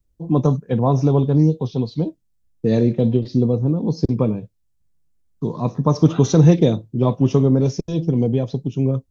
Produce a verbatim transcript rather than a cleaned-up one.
मतलब advance level का नहीं है क्वेश्चन उसमें। तैयारी का जो सिलेबस है ना वो सिंपल है। तो आपके पास कुछ क्वेश्चन है क्या जो आप पूछोगे मेरे से, फिर मैं भी आपसे पूछूंगा।